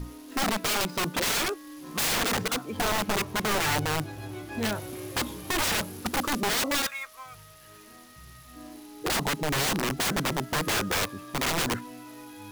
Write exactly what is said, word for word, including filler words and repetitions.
Finde ich gar nicht so toll, weil, wie gesagt, ich habe nicht auf gute Lage. Ja. Guten Morgen, meine Lieben. Ja, guten Morgen und danke, dass ich dabei darf. Ich bin immer gespannt.